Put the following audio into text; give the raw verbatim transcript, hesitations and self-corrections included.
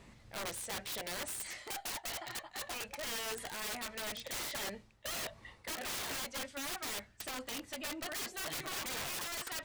a receptionist because I have no education. Good job. I did forever. So thanks again for